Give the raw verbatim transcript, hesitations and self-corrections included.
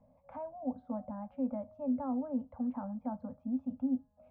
开悟所达至的见道位通常叫做极喜地，